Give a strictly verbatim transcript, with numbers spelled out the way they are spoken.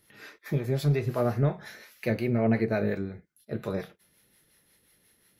Elecciones anticipadas no, que aquí me van a quitar el, el poder.